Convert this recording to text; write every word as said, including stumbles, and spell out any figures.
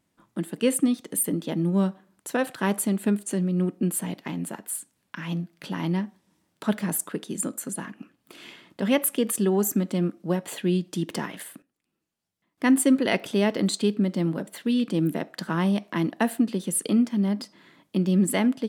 Und vergiss nicht, es sind ja nur zwölf, dreizehn, fünfzehn Minuten Zeiteinsatz. Ein kleiner Podcast-Quickie sozusagen. Doch jetzt geht's los mit dem Web drei Deep Dive. Ganz simpel erklärt entsteht mit dem Web drei, dem Web drei, ein öffentliches Internet, in dem sämtliche